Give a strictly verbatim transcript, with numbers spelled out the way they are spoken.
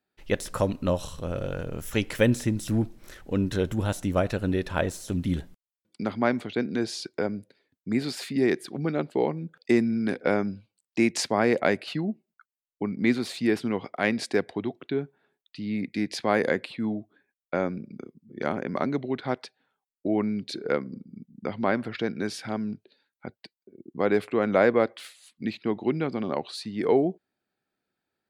Jetzt kommt noch äh, Frequenz hinzu und äh, du hast die weiteren Details zum Deal. Nach meinem Verständnis ähm, Mesosphere jetzt umbenannt worden in ähm, D zwei I Q und Mesosphere ist nur noch eins der Produkte, die D zwei I Q ähm, ja, im Angebot hat. Und ähm, nach meinem Verständnis haben, hat, war der Florian Leibert nicht nur Gründer, sondern auch C E O.